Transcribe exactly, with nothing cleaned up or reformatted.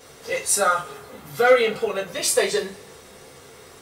It's uh, very important at this stage, and